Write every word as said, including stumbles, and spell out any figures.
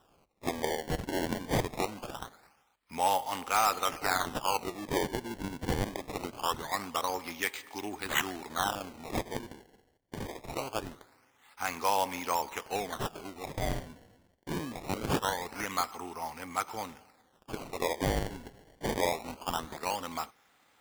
ما آنقدر از گندها آن برای یک گروه زورمند هنگامی را که قوم شادی مغرورانه مکن کنندگان مغرور